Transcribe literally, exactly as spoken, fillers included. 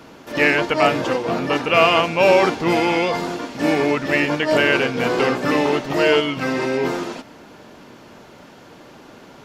Get-the-banjo and the drum or two, woodwind, the clarinet or flute will do.